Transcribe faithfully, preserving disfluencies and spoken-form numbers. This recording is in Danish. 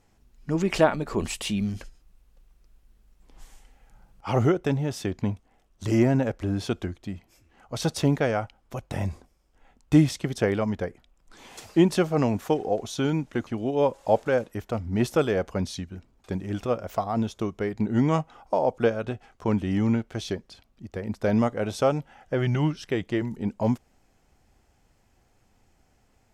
Nu er vi klar med kunsttimen. Har du hørt den her sætning? Lægerne er blevet så dygtige. Og så tænker jeg, hvordan? Det skal vi tale om i dag. Indtil for nogle få år siden blev kirurger oplært efter mesterlæreprincippet. Den ældre erfarne stod bag den yngre og oplærte på en levende patient. I dagens Danmark er det sådan, at vi nu skal igennem en om